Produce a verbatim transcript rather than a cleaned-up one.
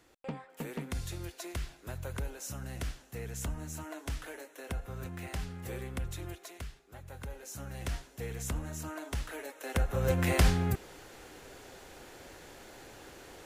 तेरी मिठी मिठी मैं ता गल सुने, तेरे सोने सोने मुखड़े ते रब वेखे। तेरी मिठी मिठी मैं ता गल सुने, तेरे सोने सोने मुखड़े ते रब वेखे।